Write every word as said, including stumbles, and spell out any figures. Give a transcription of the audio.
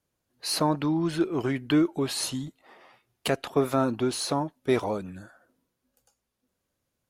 cent douze rue deux Aussy, quatre-vingts, deux cents, Péronne